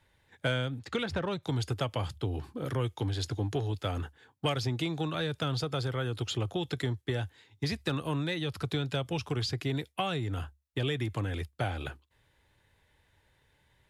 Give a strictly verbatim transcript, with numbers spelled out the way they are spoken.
Kyllä sitä roikkumista tapahtuu, roikkumisesta kun puhutaan, varsinkin kun ajetaan sataisen rajoituksella kuusikymmentä ja sitten on ne, jotka työntää puskurissa kiinni aina ja ledipaneelit päällä.